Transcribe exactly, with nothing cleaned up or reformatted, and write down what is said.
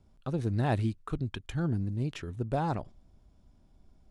Other than that, he couldn't determine the nature of the battle.